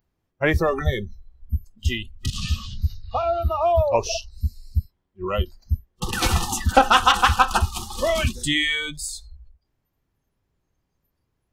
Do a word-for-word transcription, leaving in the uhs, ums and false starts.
How do you throw a grenade? G. Fire in the hole! Oh, sh You're right. Throw it, dudes.